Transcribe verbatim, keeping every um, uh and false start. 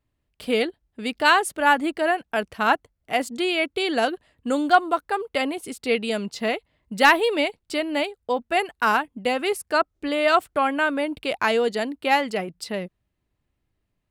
खेल विकास प्राधिकरण अर्थात एस.डी.ए.टी. लग नुंगम्बक्कम टेनिस स्टेडियम छै जाहिमे चेन्नई ओपन आ Davis cup play of tournament के आयोजन कयल जाइत छै।